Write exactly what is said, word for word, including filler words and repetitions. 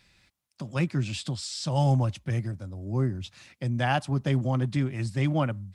the Lakers are still so much bigger than the Warriors. And that's what they want to do, is they want to